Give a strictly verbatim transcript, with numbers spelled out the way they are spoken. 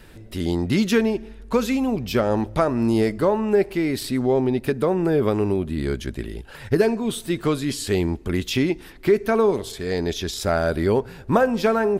Ti indigeni così nuggian panni e gonne che sì uomini che donne vanno nudi o giù di lì, ed angusti così semplici che talor se è necessario mangianan